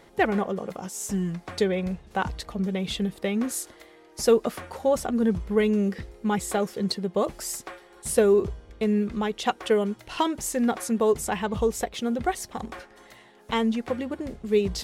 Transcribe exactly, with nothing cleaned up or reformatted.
there are not a lot of us mm. doing that combination of things. So of course I'm going to bring myself into the books. So in my chapter on pumps in Nuts and Bolts, I have a whole section on the breast pump. And you probably wouldn't read